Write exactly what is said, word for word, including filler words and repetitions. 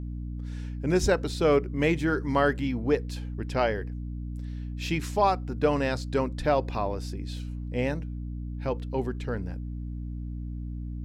In this episode, Major Margie Witt retired. She fought the Don't Ask, Don't Tell policies and helped overturn that.